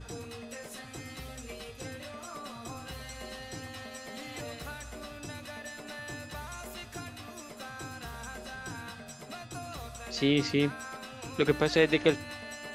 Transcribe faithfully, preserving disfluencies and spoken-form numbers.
Sí, sí. Lo que pasa es de que el